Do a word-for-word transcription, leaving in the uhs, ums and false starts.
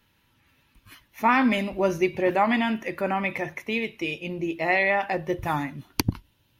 Farming was the predominant economic activity in the area at the time.